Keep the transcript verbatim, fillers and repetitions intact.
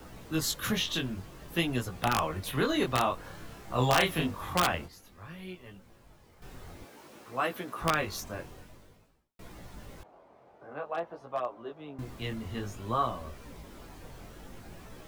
this Christian thing is about. It's really about a life in Christ, right? And life in Christ, that and that life is about living in His love.